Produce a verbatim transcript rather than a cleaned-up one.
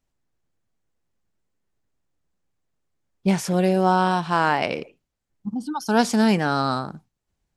いや、それは、はい。私もそれはしないな。